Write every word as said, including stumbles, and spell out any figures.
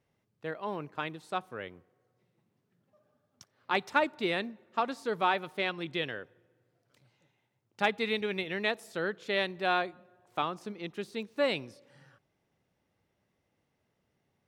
their own kind of suffering. I typed in how to survive a family dinner. Typed it into an internet search and uh, found some interesting things.